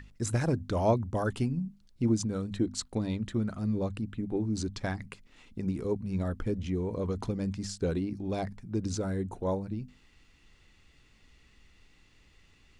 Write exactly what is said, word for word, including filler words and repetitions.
"Is that a dog barking?" he was known to exclaim to an unlucky pupil whose attack in the opening arpeggio of a Clementi study lacked the desired quality.